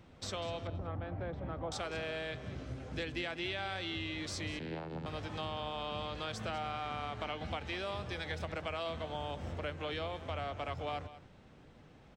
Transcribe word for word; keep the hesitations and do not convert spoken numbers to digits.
Eso personalmente es una cosa de, del día a día y si no, no, no está para algún partido, tiene que estar preparado como por ejemplo yo para, para jugar.